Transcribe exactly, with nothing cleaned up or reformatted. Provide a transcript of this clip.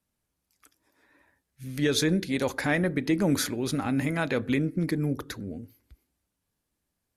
Wir sind jedoch keine bedingungslosen Anhänger der blinden Genugtuung.